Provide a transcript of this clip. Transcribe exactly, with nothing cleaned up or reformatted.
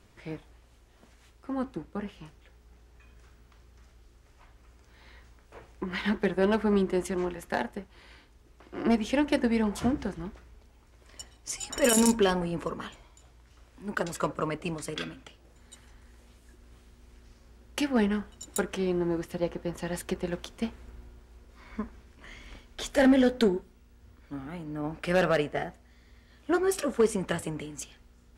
Mujer, como tú, por ejemplo. Bueno, perdón, no fue mi intención molestarte. Me dijeron que anduvieron juntos, ¿no? Sí, pero en un plan muy informal. Nunca nos comprometimos seriamente. Qué bueno, porque no me gustaría que pensaras que te lo quité. ¿Quitármelo tú? Ay, no, qué barbaridad. Lo nuestro fue sin trascendencia.